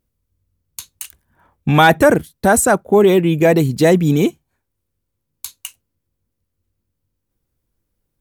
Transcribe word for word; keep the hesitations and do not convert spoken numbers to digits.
Matar ta sa koriyar riga da hijabi ne?